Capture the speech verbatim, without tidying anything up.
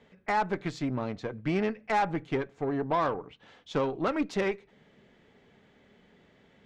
advocacy mindset, being an advocate for your borrowers. So let me take